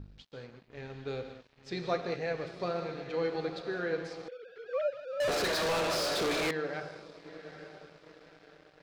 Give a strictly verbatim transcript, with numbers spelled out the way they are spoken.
thing. And uh, it seems like they have a fun and enjoyable experience six months to a year after.